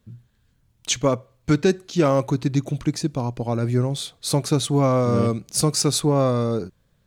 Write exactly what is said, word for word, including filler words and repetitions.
je sais pas, peut-être qu'il y a un côté décomplexé par rapport à la violence, sans que ça soit, ouais. euh, sans que ça soit